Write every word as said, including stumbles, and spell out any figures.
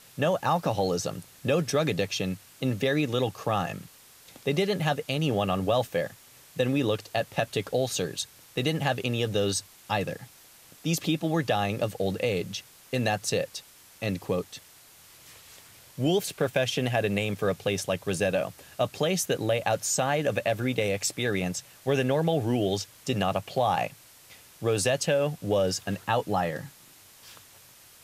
no alcoholism, no drug addiction, and very little crime. They didn't have anyone on welfare. Then we looked at peptic ulcers. They didn't have any of those either. These people were dying of old age, and that's it." End quote. Wolf's profession had a name for a place like Roseto, a place that lay outside of everyday experience where the normal rules did not apply. Roseto was an outlier.